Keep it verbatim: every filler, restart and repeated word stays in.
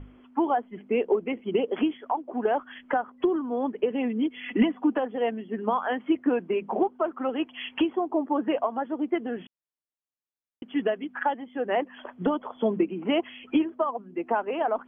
pour assister au défilé riche en couleurs, car tout le monde est réuni, les scouts algériens musulmans ainsi que des groupes folkloriques qui sont composés en majorité de d'habits traditionnels, d'autres sont déguisés, ils forment des carrés alors